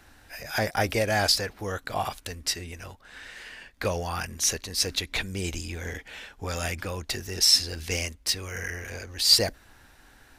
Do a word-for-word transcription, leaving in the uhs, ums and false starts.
I, I get asked at work often to, you know, go on such and such a committee, or will I go to this event or a reception